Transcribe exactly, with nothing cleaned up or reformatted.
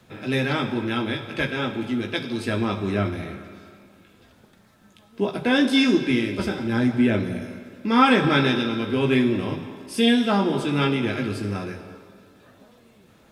အလေတန်းကပိုများမယ်အထက်တန်းကပိုကြီးမယ်တက္ကသိုလ်ဆရာမကပိုရမယ်သူကအတန်းကြီးကိုတင်ပတ်စံအများကြီးပေးရမယ်မှားတယ်မှန်တယ်ကျွန်တော်မပြောသေးဘူးနော်စဉ်းစားဖို့စဉ်းစားနေတယ်အဲ့လိုစဉ်းစားတယ်